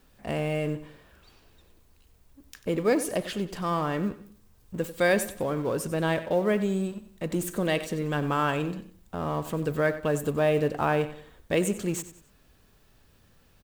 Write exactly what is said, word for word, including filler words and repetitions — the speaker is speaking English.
And it was actually time, the first point was when I already uh, disconnected in my mind uh, from the workplace, the way that I basically